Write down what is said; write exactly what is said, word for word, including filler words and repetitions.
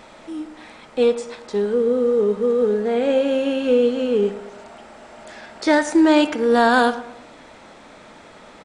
It's too late. Just make love.